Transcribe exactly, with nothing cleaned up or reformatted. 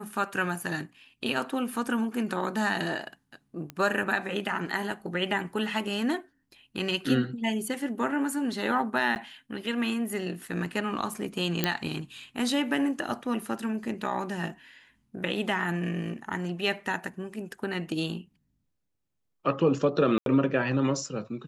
فترة مثلا، ايه اطول فترة ممكن تقعدها بره بقى، بعيد عن اهلك وبعيد عن كل حاجة هنا؟ يعني اكيد امم اللي هيسافر بره مثلا مش هيقعد بقى من غير ما ينزل في مكانه الاصلي تاني، لا يعني. انا شايفة ان انت اطول فترة ممكن تقعدها بعيدة عن عن البيئة بتاعتك ممكن تكون قد ايه؟ اطول فتره من غير ما ارجع هنا مصر ممكن